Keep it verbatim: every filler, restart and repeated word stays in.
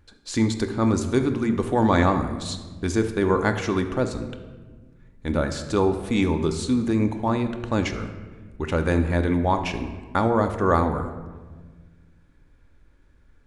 seems to come as vividly before my eyes as if they were actually present, and I still feel the soothing, quiet pleasure which I then had in watching, hour after hour,